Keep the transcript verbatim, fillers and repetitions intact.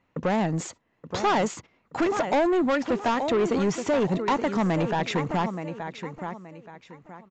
brands. Plus, Quince only works with factories that use safe and ethical manufacturing practices.